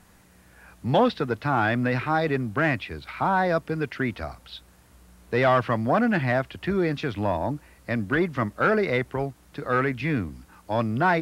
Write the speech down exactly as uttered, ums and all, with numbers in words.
Most of the time, they hide in branches high up in the treetops. They are from one and a half to two inches long and breed from early April to early June on night